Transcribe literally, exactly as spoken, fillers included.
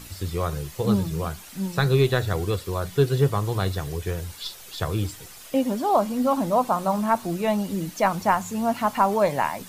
十几万而已，或二十几万，嗯嗯、三个月加起来五六十万，对这些房东来讲，我觉得小意思。欸，可是我听说很多房东他不愿意降价，是因为他怕未来